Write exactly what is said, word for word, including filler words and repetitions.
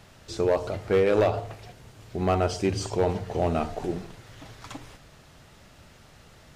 Sova kapela u manastirskom konaku.